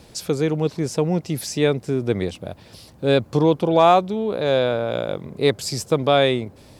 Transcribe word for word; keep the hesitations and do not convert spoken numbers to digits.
se fazer uma utilização muito eficiente da mesma. Por outro lado, é preciso também